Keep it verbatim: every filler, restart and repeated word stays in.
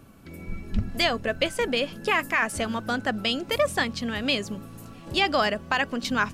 Deu para perceber que a acácia é uma planta bem interessante, não é mesmo? E agora, para continuar